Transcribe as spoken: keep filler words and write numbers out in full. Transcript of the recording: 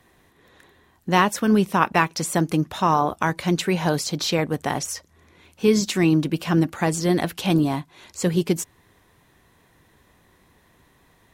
That's when we thought back to something Paul, our country host, had shared with us. His dream to become the president of Kenya so he could